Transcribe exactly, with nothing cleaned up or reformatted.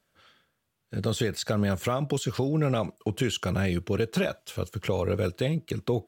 de sovjetiska armén fram positionerna och tyskarna är ju på reträtt, för att förklara det väldigt enkelt. Och